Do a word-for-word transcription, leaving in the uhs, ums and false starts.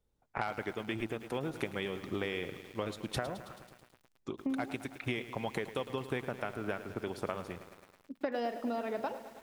al reggaetón viejito entonces, que medio le, lo has escuchado. Tú, aquí te, que, como que top dos de cantantes de antes que te gustaran así. ¿Pero de, como de reggaetón?